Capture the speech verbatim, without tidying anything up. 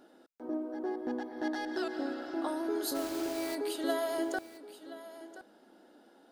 Omzum yükle